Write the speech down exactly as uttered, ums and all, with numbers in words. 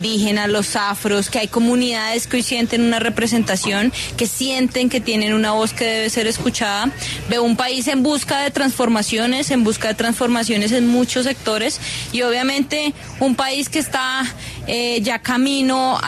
indígenas, los afros, que hay comunidades que hoy sienten una representación, que sienten que tienen una voz que debe ser escuchada. Veo un país en busca de transformaciones, en busca de transformaciones en muchos sectores y obviamente un país que está eh, ya camino